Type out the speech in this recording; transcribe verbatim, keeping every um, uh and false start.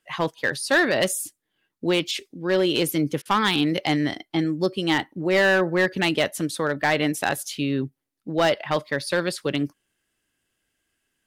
healthcare service, which really isn't defined, and and looking at where where can I get some sort of guidance as to what healthcare service would include.